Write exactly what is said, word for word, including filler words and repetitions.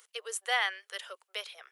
It was then that Hook bit him.